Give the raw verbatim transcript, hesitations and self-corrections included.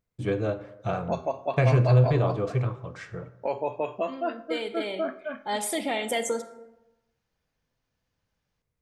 觉得嗯，但是它的味道就非常好吃。嗯，对对，呃，四川人在做